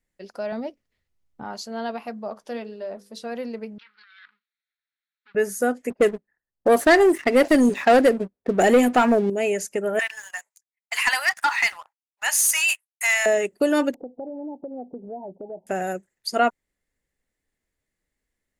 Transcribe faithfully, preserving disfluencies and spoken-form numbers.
الكراميل، عشان انا بحب اكتر الفشار اللي بالجبنة. بالظبط كده. هو فعلا الحاجات الحوادق بتبقى ليها طعم مميز كده غير الحلويات، اه حلوة، بس آه كل ما بتكتري منها كل ما بتشبعي كده، فبصراحة